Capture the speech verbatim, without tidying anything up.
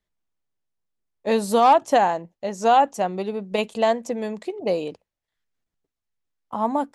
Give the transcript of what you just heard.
E zaten, e zaten böyle bir beklenti mümkün değil. Ama